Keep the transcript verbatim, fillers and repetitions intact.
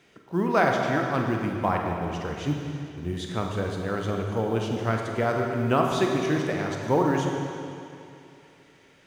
Grew last year under the Biden administration. The news comes as an Arizona coalition tries to gather enough signatures to ask voters